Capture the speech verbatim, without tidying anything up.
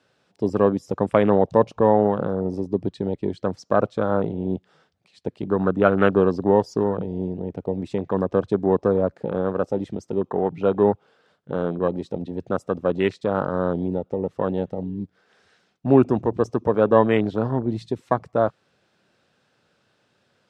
to zrobić z taką fajną otoczką, ze zdobyciem jakiegoś tam wsparcia i jakiegoś takiego medialnego rozgłosu i, no i taką wisienką na torcie było to, jak wracaliśmy z tego Kołobrzegu, była gdzieś tam dziewiętnasta dwadzieścia, a mi na telefonie tam multum po prostu powiadomień, że o, byliście w faktach.